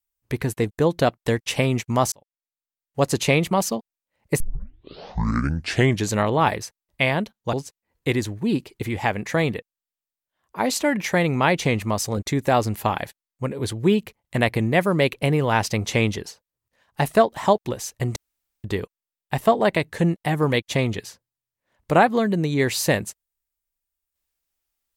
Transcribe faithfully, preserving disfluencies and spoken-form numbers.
because they've built up their change muscle. What's a change muscle? It's creating changes in our lives, and it is weak if you haven't trained it. I started training my change muscle in two thousand five, when it was weak and I could never make any lasting changes. I felt helpless and didn't do. I felt like I couldn't ever make changes. But I've learned in the years since